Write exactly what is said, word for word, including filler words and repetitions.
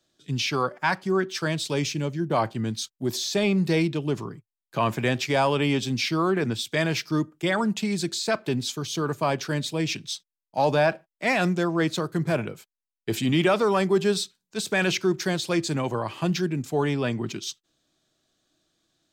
ensure accurate translation of your documents with same-day delivery. Confidentiality is ensured, and the Spanish group guarantees acceptance for certified translations. All that, and their rates are competitive. If you need other languages, the Spanish group translates in over one hundred forty languages.